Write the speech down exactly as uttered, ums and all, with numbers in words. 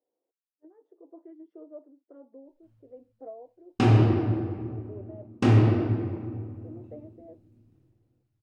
Prático, porque a gente usa outros produtos que vêm próprio, que não tem esse